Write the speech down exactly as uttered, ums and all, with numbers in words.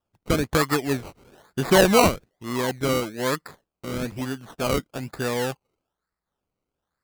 Sonny Pickett was the same way. He had to work, and he didn't start until